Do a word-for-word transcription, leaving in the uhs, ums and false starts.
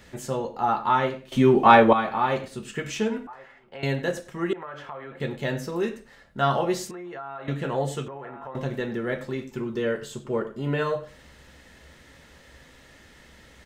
cancel uh, I Q I Y I subscription, and that's pretty much how you can cancel it. Now obviously uh, you can also go and contact them directly through their support email.